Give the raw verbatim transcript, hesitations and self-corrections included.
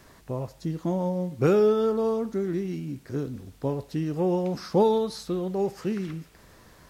Partirons belle Angélique, nous partirons chaud sur nos frics.